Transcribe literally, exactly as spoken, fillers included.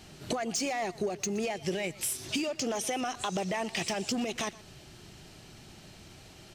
kwa njia ya kuwatumia threats. Hiyo tunasema abadan katan, tumekata.